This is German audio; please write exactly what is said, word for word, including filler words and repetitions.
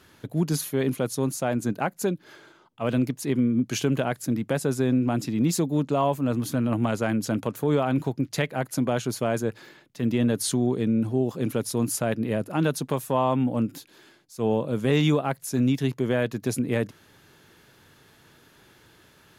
Gutes für Inflationszeiten sind Aktien. Aber dann gibt es eben bestimmte Aktien, die besser sind, manche, die nicht so gut laufen. Da muss man dann nochmal sein, sein Portfolio angucken. Tech-Aktien beispielsweise tendieren dazu, in Hochinflationszeiten eher under zu performen. Und so Value-Aktien, niedrig bewertet, das sind eher